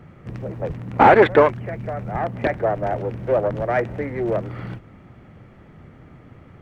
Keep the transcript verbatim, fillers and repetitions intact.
Wait, wait. I just don't... Check on, I'll check on that with Phil, and when I see you... Um,